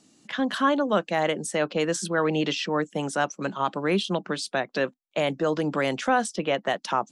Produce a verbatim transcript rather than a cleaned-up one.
can kind of look at it and say, okay, this is where we need to shore things up from an operational perspective and building brand trust to get that top